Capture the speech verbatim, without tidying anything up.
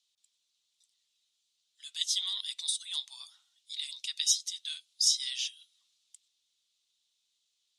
Le bâtiment est construit en bois, il a une capacité de sièges.